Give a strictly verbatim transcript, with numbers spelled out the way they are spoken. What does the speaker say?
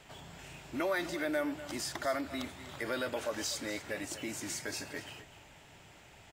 No antivenom is currently available for this snake that is species specific.